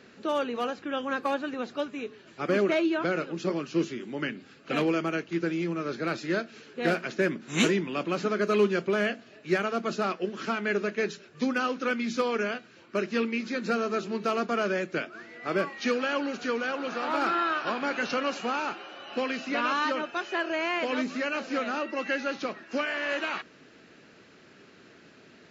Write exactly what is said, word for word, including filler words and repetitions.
li vol escriure alguna cosa, el diu, escolti, a veure, jo... a veure, un segon, Susi, un moment, que no volem ara aquí tenir una desgràcia, que estem, tenim la plaça de Catalunya ple i ara ha de passar un Hammer d'aquests d'una altra emissora perquè al mig ens ha de desmuntar la paradeta. A veure, xiuleu-los, xiuleu-los, home, home, que això no es fa. Policia Nacional. No passa res. Policia Nacional, però què és això? Fuera!